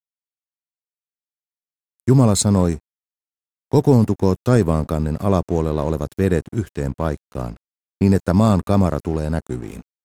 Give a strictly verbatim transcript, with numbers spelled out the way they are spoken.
Jumala sanoi, kokoontukoot taivaankannen alapuolella olevat vedet yhteen paikkaan, niin että maan kamara tulee näkyviin.